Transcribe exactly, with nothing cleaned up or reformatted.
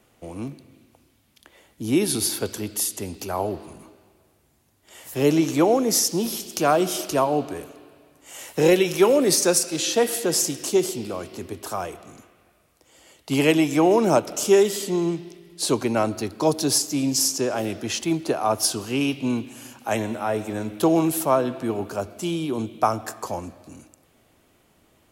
Jesus vertritt den Glauben. Religion ist nicht gleich Glaube. Religion ist das Geschäft, das die Kirchenleute betreiben. Die Religion hat Kirchen, sogenannte Gottesdienste, eine bestimmte Art zu reden, einen eigenen Tonfall, Bürokratie und Bankkonten.